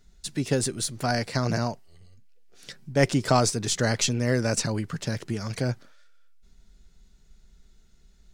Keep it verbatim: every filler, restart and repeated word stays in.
because it was via count out. Becky caused a distraction there. That's how we protect Bianca.